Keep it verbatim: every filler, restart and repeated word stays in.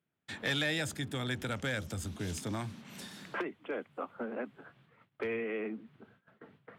E lei ha scritto una lettera aperta su questo, no? Sì, certo. Eh,